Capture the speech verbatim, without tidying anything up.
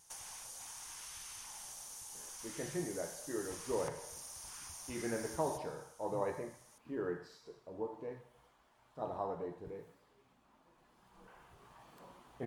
We continue that spirit of joy, even in the culture, although I think here it's a work day. It's not a holiday today.